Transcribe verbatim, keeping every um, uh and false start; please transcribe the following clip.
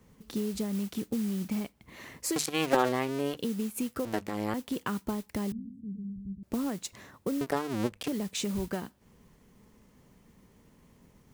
किए जाने की उम्मीद है। सुश्री रोलैंड ने एबीसी को बताया कि आपातकालीन पहुंच उनका मुख्य लक्ष्य होगा।